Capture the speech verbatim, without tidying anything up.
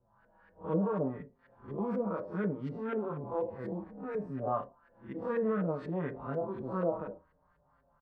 원장님, 이번 생각은 이십 년 전부터 계속 투자했습니다. 이천일 년 당시 반도 조사를